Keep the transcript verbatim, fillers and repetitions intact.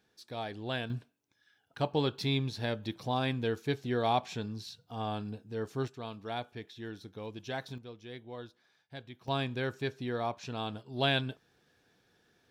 This guy, Len. A couple of teams have declined their fifth-year options on their first-round draft picks years ago. The Jacksonville Jaguars have declined their fifth-year option on Len.